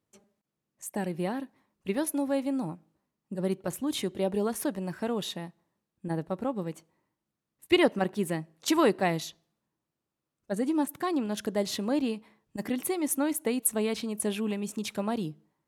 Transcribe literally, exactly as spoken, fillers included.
Старый Виар привез новое вино. Говорит, по случаю приобрел особенно хорошее. Надо попробовать. «Вперед, маркиза! Чего икаешь?» Позади мостка, немножко дальше мэрии, на крыльце мясной стоит свояченица Жуля-мясничка Мари.